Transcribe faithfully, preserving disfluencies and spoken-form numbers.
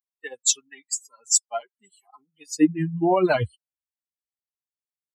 der zunächst als weiblich angesehenen Moorleiche